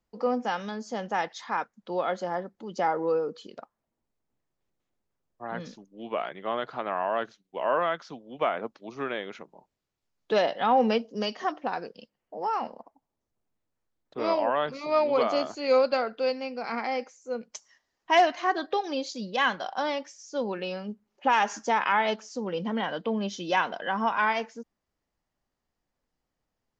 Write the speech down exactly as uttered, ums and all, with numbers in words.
跟咱们现在差不多，而且还是不加 royalty 的。R X 五百、嗯，你刚才看的 R X 五 R X 五百它不是那个什么？对，然后我没没看 plugin， 我忘了。对 ，R X 五百。因为我这次有点对那个 R X， 还有它的动力是一样的 ，N X 四五零 Plus 加 R X 四五零，它们俩的动力是一样的，然后 R X。